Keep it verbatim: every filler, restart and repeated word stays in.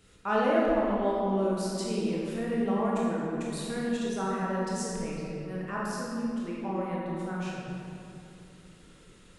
I lay upon a long low settee in a fairly large room, which was furnished as I had anticipated, in an absolutely oriental fashion.